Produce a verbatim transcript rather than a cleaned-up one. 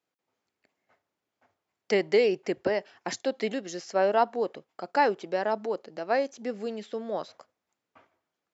тд и т.п. А что ты любишь за свою работу? Какая у тебя работа? Давай я тебе вынесу мозг.